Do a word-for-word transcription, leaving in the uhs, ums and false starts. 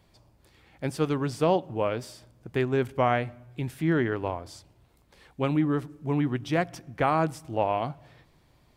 And so the result was that they lived by inferior laws. When we, re- when we reject God's law,